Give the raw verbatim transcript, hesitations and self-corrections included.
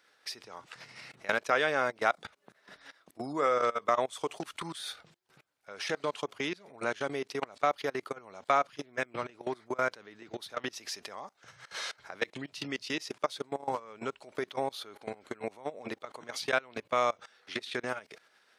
et cetera. Et à l'intérieur, il y a un gap où euh, ben, on se retrouve tous euh, chefs d'entreprise. On ne l'a jamais été, on ne l'a pas appris à l'école, on ne l'a pas appris même dans les grosses boîtes avec des gros services, et cetera. Avec multimétier, c'est pas seulement euh, notre compétence qu'on, que l'on vend. On n'est pas commercial, on n'est pas gestionnaire.